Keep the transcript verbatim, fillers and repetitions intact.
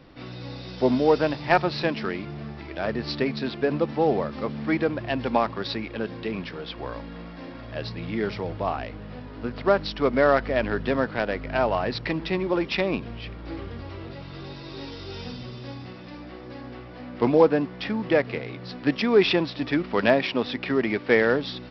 For more than half a century, the United States has been the bulwark of freedom and democracy in a dangerous world. As the years roll by, the threats to America and her democratic allies continually change. For more than two decades, the Jewish Institute for National Security Affairs